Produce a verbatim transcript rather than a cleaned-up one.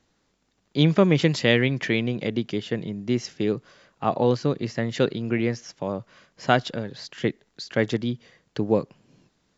information sharing training education in this field are also essential ingredients for such a strategy to work